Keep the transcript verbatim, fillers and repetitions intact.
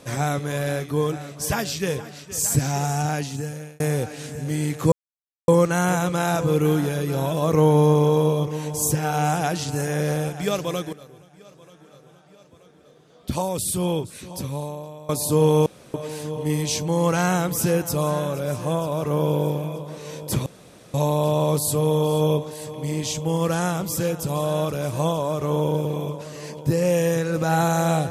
همه گل سجده سجده میکنم ابروی یارو سجده بیار بالا گل تا صبح تا صبح میشمرم ستاره ها رو تا صبح میشمرم ستاره ها رو دل بر